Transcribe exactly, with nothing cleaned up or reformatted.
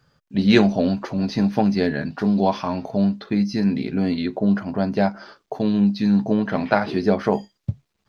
李应宏，重庆奉节人，中国航空推进理论与工程专家，空军工程大学教授。